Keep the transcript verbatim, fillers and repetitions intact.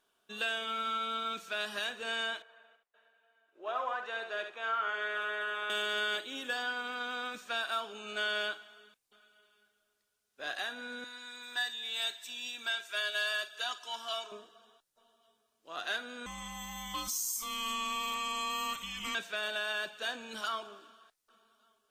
فهدى ووجدك عائلا فأغنى فأما اليتيم فلا تقهر وأما السائل فلا تنهر